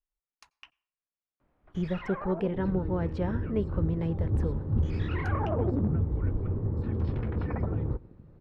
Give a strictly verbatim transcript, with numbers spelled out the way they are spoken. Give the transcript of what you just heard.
Ithatũ kuongerera mũgwanja nĩ ikũmi na ithatũ.